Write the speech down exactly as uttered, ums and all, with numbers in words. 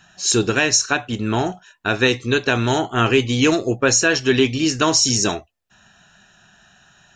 se dresse rapidement, avec notamment un raidillon au passage de l'église d'Ancizan.